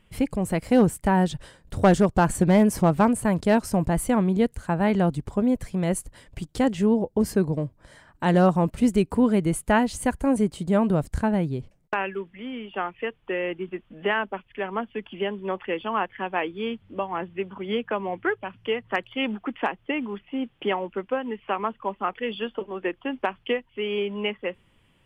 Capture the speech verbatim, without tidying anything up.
consacré au stage. Trois jours par semaine, soit vingt-cinq heures, sont passés en milieu de travail lors du premier trimestre, puis quatre jours au second. Alors, en plus des cours et des stages, certains étudiants doivent travailler. Ça l'oblige, en fait, euh, des étudiants, particulièrement ceux qui viennent d'une autre région, à travailler, bon, à se débrouiller comme on peut parce que ça crée beaucoup de fatigue aussi, puis on peut pas nécessairement se concentrer juste sur nos études parce que c'est nécessaire.